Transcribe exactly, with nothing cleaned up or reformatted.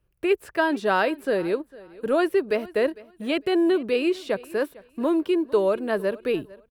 تِژھ کانٛہہ جاے ژٲرِو روزِ بہتر ییٚتٮ۪ن نہٕ بیِٛس شخصس مُمکِن طور نظر پیٚیہِ۔